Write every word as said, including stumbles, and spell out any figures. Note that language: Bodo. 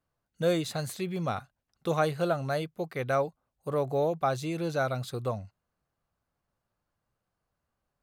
नै सानस्त्रि बिमा दहाय होलांनाय पॅकेटआव रग बाजि रोजा रांसो दं